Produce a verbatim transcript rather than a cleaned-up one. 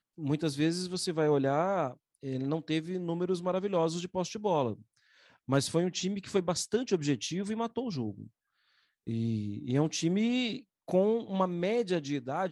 muitas vezes você vai olhar, ele não teve números maravilhosos de posse de bola, mas foi um time que foi bastante objetivo e matou o jogo. E, e é um time com uma média de idade